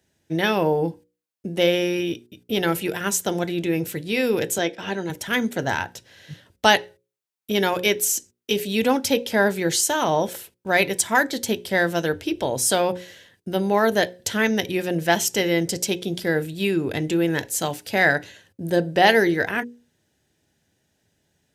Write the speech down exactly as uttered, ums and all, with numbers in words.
No, they, you know, if you ask them, what are you doing for you? It's like, "Oh, I don't have time for that." But, you know, it's, if you don't take care of yourself, right, it's hard to take care of other people. So the more that time that you've invested into taking care of you and doing that self-care, the better you're act-